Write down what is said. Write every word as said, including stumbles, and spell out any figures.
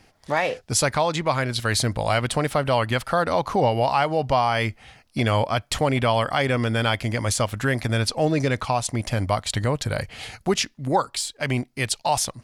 Right. The psychology behind it is very simple. I have a twenty-five dollars gift card. Oh, cool. Well, I will buy, you know, a twenty dollars item and then I can get myself a drink and then it's only going to cost me ten bucks to go today, which works. I mean, it's awesome.